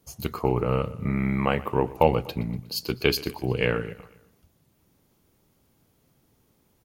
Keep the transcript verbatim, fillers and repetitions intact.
South Dakota Micropolitan Statistical Area.